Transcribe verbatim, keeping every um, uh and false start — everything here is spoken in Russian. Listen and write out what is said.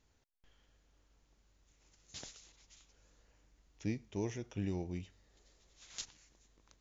ты тоже клевый